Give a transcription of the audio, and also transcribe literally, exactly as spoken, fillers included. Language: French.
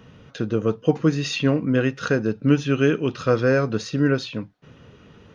L'impact de votre proposition mériterait d'être mesuré au travers de simulations.